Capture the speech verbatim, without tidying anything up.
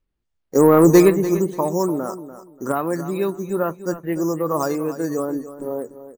এবং আমি দেখেছি শুধু শহর না, গ্রামের দিকেও কিছু রাস্তা যেগুলো ধরো হাইওয়েতে জয়েন